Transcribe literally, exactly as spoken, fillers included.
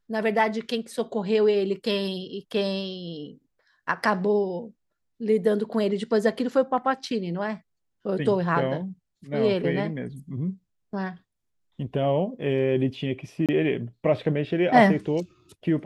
Na verdade, quem que socorreu ele, quem e quem acabou lidando com ele depois daquilo foi o Palpatine, não é? Ou eu Sim, estou errada? então, Foi não, ele, foi ele né? mesmo. Uhum. É. Então, eh, ele tinha que se. Ele, praticamente ele É. aceitou que o